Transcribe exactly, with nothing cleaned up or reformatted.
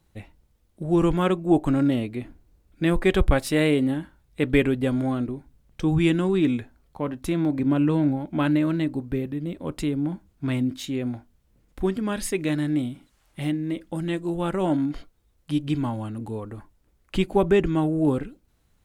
Wuoro mar guok noneg. Ne oketo pache ahinya e bedo jamwandu, to wiye nowil kod timo gima long'o mane onego bed ni otimo, ma en chiemo. Puonj mar sigana ni en ni onego warom gi gima wan godo. Kik wabed mawuor